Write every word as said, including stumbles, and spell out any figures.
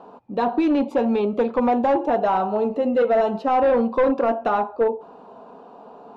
Da qui inizialmente il comandante Adamo intendeva lanciare un contrattacco.